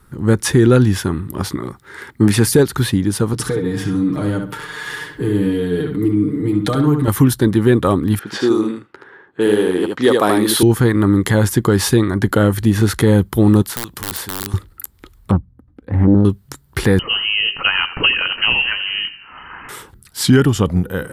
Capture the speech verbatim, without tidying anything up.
Hvad tæller ligesom, og sådan noget. Men hvis jeg selv skulle sige det, så for tre dage siden, og jeg, øh, min, min døgnrytme er fuldstændig vendt om lige for tiden. Øh, jeg bliver bare inde i sofaen, når min kæreste går i seng, og det gør jeg, fordi så skal jeg bruge noget tid på at sidde og have noget plads. Siger du sådan,